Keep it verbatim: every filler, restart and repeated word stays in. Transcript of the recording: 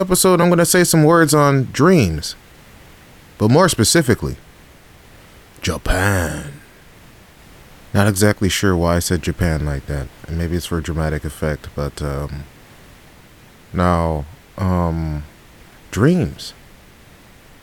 episode, I'm going to say some words on dreams, but more specifically, Japan. Not exactly sure why I said Japan like that, and maybe it's for a dramatic effect, but um, now, um, dreams.